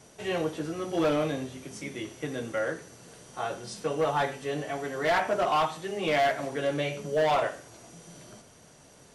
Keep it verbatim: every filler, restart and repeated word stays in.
Hydrogen, which is in the balloon, and as you can see, the Hindenburg. Uh, this is filled with hydrogen, and we're going to react with the oxygen in the air, and we're going to make water.